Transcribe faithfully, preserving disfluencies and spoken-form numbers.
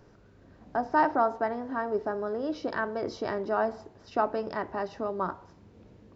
aside from spending time with family she admits she enjoys shopping at petrol marts